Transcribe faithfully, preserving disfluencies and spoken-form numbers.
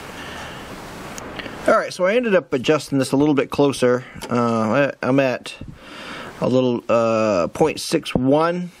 Alright, so I ended up adjusting this a little bit closer. Uh, I'm at a little uh, zero point six one